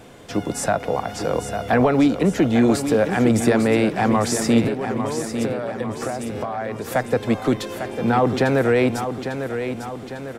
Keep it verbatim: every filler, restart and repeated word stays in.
throughput satellite. So, and when we introduced uh, M X D M A M R C, M R C impressed by the fact that we could now generate, now generate, now generate